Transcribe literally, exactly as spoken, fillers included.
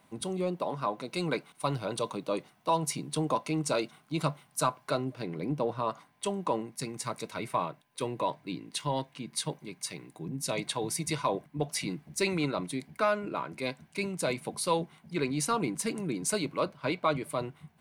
中央黨校嘅經歷，分享咗佢對當前中國經濟以及習近平領導下中共政策嘅睇法。中國年初結束疫情管制措施之後，目前正面臨住艱難嘅經濟復甦。二零二三年青年失業率喺八月份